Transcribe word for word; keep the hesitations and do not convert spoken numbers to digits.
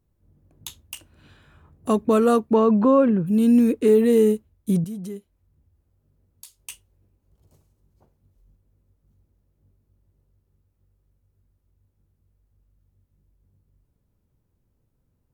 Ọ̀pọ̀lọpọ̀ góòlù nínú eré ìdíje.